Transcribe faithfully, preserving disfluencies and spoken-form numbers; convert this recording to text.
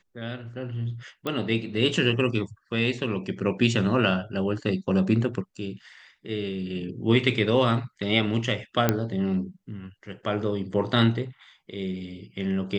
Claro, claro, sí. Bueno, de, de hecho yo creo que fue eso lo que propicia, ¿no? La, la vuelta de Colapinto, porque eh, vos viste que Doha tenía mucha espalda, tenía un, un respaldo importante eh, en lo que